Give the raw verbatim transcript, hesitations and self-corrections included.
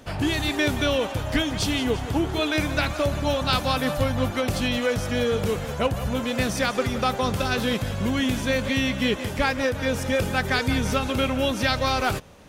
E ele emendou, cantinho, o goleiro ainda tocou na bola e foi no cantinho esquerdo. É o Fluminense abrindo a contagem. Luiz Henrique, caneta esquerda, camisa número onze agora.